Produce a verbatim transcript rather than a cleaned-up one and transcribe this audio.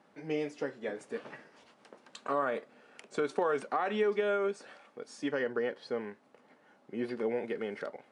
main strike against it. Alright, so as far as audio goes, let's see if I can bring up some music that won't get me in trouble.